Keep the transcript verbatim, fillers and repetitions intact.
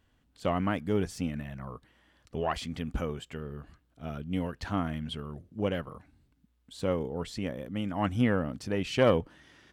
So I might go to C N N or the Washington Post or uh, New York Times or whatever. So, or see, I mean, on here, on today's show,